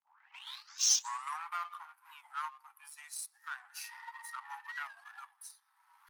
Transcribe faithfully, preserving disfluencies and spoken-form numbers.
Our lumber company now produces planch and some other products.